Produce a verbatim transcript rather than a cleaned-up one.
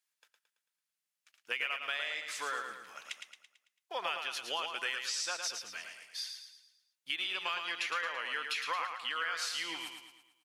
They got a mag for everybody. Well, not just one, but they have sets of mags. You need them on your trailer, your truck, your S U V.